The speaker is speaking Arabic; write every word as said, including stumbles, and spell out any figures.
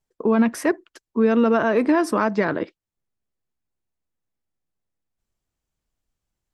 وانا كسبت، ويلا بقى اجهز وعدي عليا.